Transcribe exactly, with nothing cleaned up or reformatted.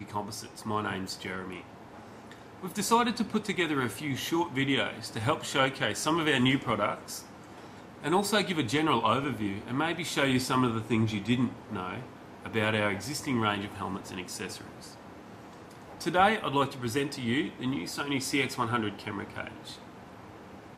Composites. My name's Jeremy. We've decided to put together a few short videos to help showcase some of our new products and also give a general overview and maybe show you some of the things you didn't know about our existing range of helmets and accessories. Today I'd like to present to you the new Sony C X one hundred camera cage.